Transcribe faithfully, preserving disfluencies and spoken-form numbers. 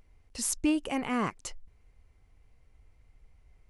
To speak and act.